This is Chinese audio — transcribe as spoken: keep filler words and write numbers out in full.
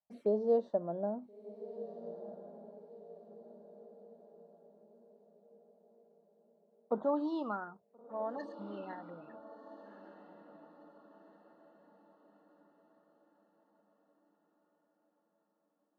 学些什么呢？我周易吗？哦，那挺厉害的呀。